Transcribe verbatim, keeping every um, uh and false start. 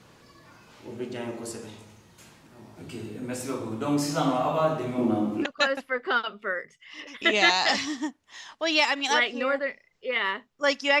Okay, merci beaucoup. Donc, si ça n'a pas de moment. Too close for comfort. Yeah. Well, yeah, I mean, like northern, yeah. Like you